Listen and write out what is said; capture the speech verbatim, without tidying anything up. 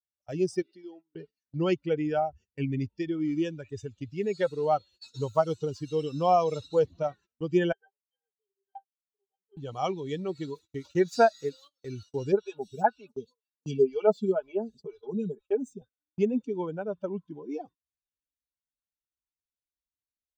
hay incertidumbre, no hay claridad. El Ministerio de Vivienda, que es el que tiene que aprobar los barrios transitorios, no ha dado respuesta, no tiene la llamado al gobierno que, que ejerza el, el poder democrático que le dio a la ciudadanía, sobre todo una emergencia. Tienen que gobernar hasta el último día.